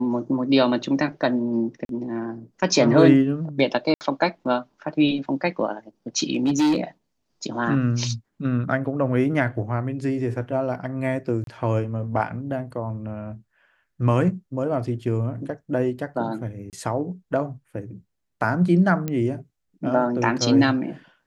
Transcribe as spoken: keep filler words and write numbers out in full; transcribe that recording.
một một điều mà chúng ta cần, cần uh, phát triển phát hơn, đặc biệt là cái phong cách và phát huy phong cách của, của chị Minzy ấy, chị Hòa. Ừ, ừ, anh cũng đồng ý. Nhạc của Hòa Minzy thì thật ra là anh nghe từ thời mà bạn đang còn uh, mới mới vào thị trường á, cách đây chắc cũng vâng. phải sáu đâu phải tám chín năm gì á. Đó, vâng, từ tám chín thời năm ấy.